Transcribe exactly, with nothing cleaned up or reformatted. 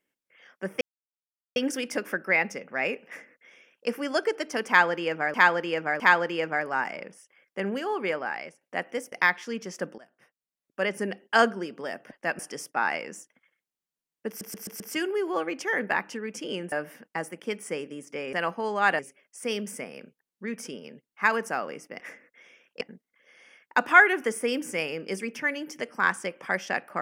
The th- things we took for granted, right? If we look at the totality of our totality of our totality of our lives, then we will realize that this is actually just a blip. But it's an ugly blip that we despise. But soon we will return back to routines of, as the kids say these days, and a whole lot of same, same, routine, how it's always been. A part of the same, same is returning to the classic Parshat Korach